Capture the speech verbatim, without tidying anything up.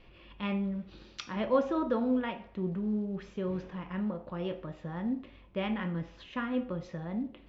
And I also don't like to do sales type. I'm a quiet person, then I'm a shy person,